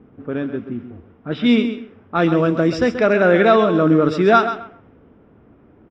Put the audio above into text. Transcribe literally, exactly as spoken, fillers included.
diferente tipo. Allí hay noventa y seis carreras de grado en la universidad